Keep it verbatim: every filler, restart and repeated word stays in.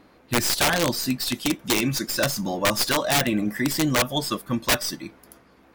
His style seeks to keep games accessible while still adding increasing levels of complexity.